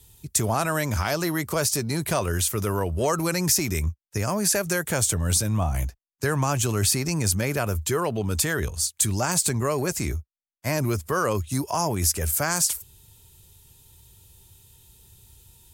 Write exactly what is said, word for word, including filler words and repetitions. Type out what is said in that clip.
To honoring highly requested new colors for their award-winning seating, they always have their customers in mind. Their modular seating is made out of durable materials to last and grow with you. And with Burrow, you always get fast,